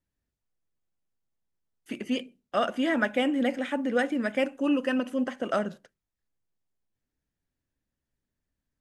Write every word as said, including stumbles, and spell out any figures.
في في اه فيها مكان هناك لحد دلوقتي، المكان كله كان مدفون تحت الارض.